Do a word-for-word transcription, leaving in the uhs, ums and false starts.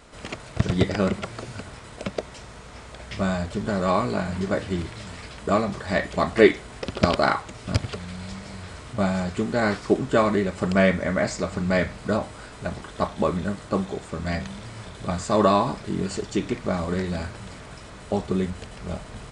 dễ hơn. Và chúng ta đó là như vậy thì đó là một hệ quản trị đào tạo. Và chúng ta cũng cho đây là phần mềm, em ét là phần mềm đó, là một tập bởi vì nó tông của phần mềm. Và sau đó thì nó sẽ chỉ kích vào đây là AutoLink.